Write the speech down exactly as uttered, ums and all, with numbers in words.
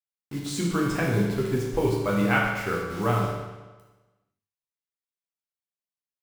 Each superintendent took his post by the aperture of the round.